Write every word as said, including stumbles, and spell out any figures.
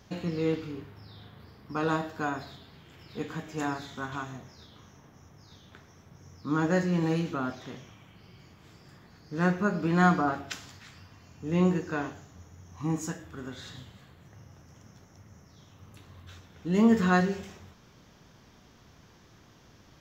के लिए भी बलात्कार एक हथियार रहा है, मगर ये नई बात है। लगभग बिना बात लिंग का हिंसक प्रदर्शन। लिंगधारी